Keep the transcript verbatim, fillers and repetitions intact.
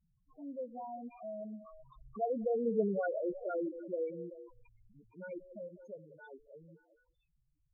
design, and very, the reason why I started playing my friends and my friends